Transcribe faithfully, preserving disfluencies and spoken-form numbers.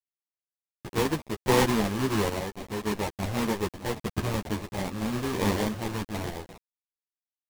Go to facility on media light will take about one hundred repulsive penalties about ninety or one hundred miles.